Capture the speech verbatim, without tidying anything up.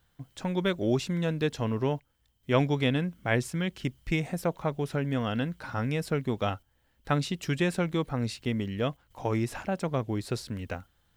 천구백오십 년대 전후로 영국에는 말씀을 깊이 해석하고 설명하는 강해 설교가 당시 주제 설교 방식에 밀려 거의 사라져가고 있었습니다.